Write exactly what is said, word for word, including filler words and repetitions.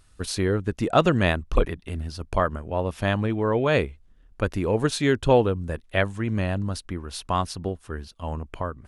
overseer that the other man put it in his apartment while the family were away. But the overseer told him that every man must be responsible for his own apartment.